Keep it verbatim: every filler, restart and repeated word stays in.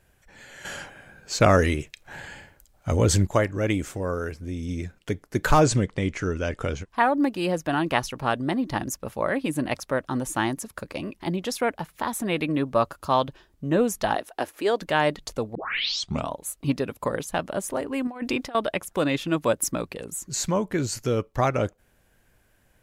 Sorry, I wasn't quite ready for the, the the cosmic nature of that question. Harold McGee has been on Gastropod many times before. He's an expert on the science of cooking, and he just wrote a fascinating new book called Nosedive, A Field Guide to the Worst Smells. He did, of course, have a slightly more detailed explanation of what smoke is. Smoke is the product